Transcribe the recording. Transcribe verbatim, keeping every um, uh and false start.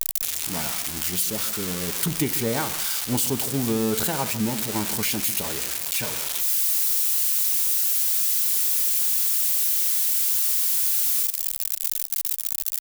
Voilà, donc j'espère que tout est clair. On se retrouve très rapidement pour un prochain tutoriel. Ciao.